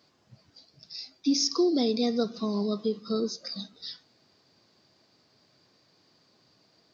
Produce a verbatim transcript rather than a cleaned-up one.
The school maintains a formal People's Club.